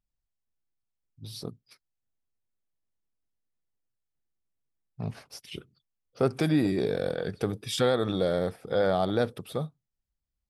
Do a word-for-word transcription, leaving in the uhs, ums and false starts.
بالظبط. آه. فقلت لي آه، انت بتشتغل آه، ف- آه، على اللابتوب صح؟